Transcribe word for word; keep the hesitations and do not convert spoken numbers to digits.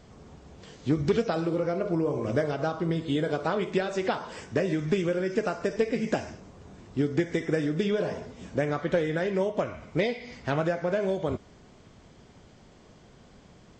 යුද්ධයට තල්ලු කරගන්න පුළුවන් වුණා. දැන් අද අපි මේ කියන කතාව ඉතිහාස එකක්. දැන් යුද්ධ ඉවර වෙච්ච තත්ත්වෙත් එක්ක හිතයි. යුද්ධෙත් එක්ක දැන් යුද්ධ ඉවරයි. දැන් අපිට ඒ නයින් ඕපන් නේ? හැම දෙයක්ම දැන් ඕපන්.